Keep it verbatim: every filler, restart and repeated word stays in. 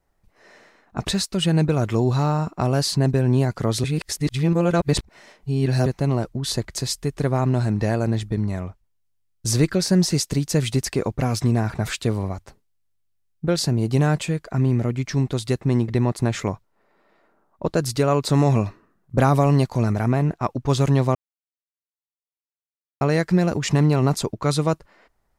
A přestože nebyla dlouhá a les nebyl nijak rozložitý, tenhle úsek cesty trvá mnohem déle, než by měl. Zvykl jsem si strýce vždycky o prázdninách navštěvovat. Byl jsem jedináček a mým rodičům to s dětmi nikdy moc nešlo. Otec dělal, co mohl. Brával mě kolem ramen a upozorňoval, ale jakmile už neměl na co ukazovat,